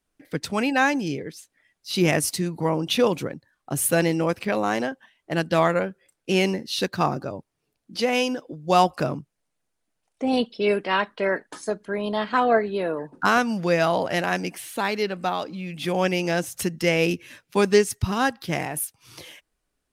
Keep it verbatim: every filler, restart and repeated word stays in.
for twenty-nine years. She has two grown children, a son in North Carolina and a daughter in Chicago. Jane, welcome. Thank you, Doctor Sabrina. How are you? I'm well, and I'm excited about you joining us today for this podcast.